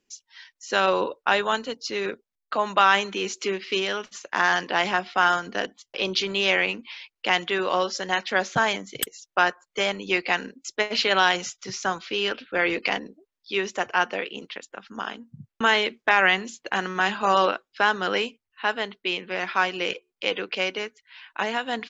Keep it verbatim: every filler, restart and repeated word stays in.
So I wanted to combine these two fields, and I have found that engineering can do also natural sciences, but then you can specialize to some field where you can use that other interest of mine. My parents and my whole family haven't been very highly educated. I haven't